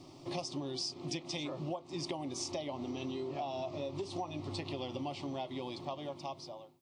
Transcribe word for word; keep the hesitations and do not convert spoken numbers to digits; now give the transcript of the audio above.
Customers dictate sure. what is going to stay on the menu. Yeah. Uh, uh, this one in particular, the mushroom ravioli, is probably our top seller.